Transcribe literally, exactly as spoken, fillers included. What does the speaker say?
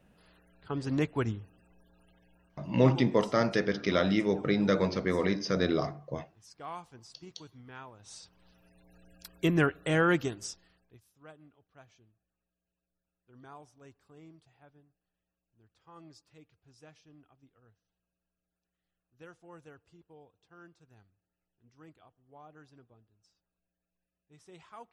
comes iniquity. Molto importante perché l'allievo prenda consapevolezza dell'acqua. Scoff and speak with malice. In their arrogance, they threaten oppression. Their mouths lay claim to heaven, and their tongues take possession of the earth. Therefore their people turn to them and drink up waters in abundance. They say, how